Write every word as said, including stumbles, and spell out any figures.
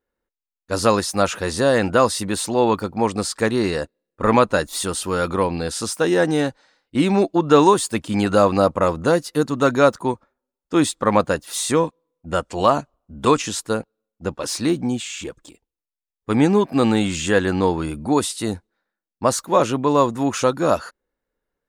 Казалось, наш хозяин дал себе слово как можно скорее промотать все свое огромное состояние, и ему удалось таки недавно оправдать эту догадку, то есть промотать все дотла, дочисто, до последней щепки. Поминутно наезжали новые гости. Москва же была в двух шагах.